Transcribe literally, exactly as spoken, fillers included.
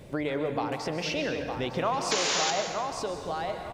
three D robotics and machinery. They can also apply it, and also apply it